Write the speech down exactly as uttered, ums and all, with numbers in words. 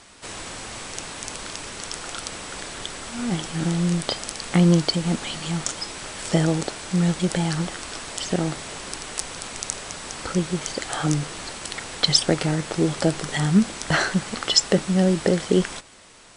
And I need to get my nails filled really bad, so please um, disregard the look of them. I've just been really busy.